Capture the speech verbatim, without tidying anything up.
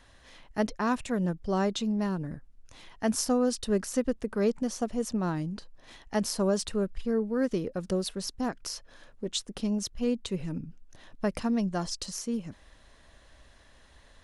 and after an obliging manner, and so as to exhibit the greatness of his mind, and so as to appear worthy of those respects which the kings paid to him, by coming thus to see him.